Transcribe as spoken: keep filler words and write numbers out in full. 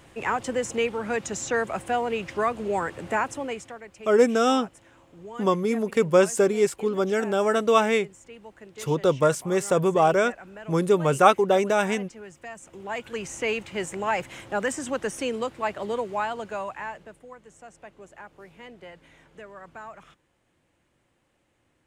out to this neighborhood to serve a felony drug warrant. That's when they started taking अरे न mummy मूंखे बस ज़रिए school वञण न वणंदो आहे छो त बस में सभु ॿार मुंहिंजो मज़ाक उॾाईंदा आहिनि। Likely saved his life. Now this is what the scene looked like a little while ago at, before the suspect was apprehended. There were about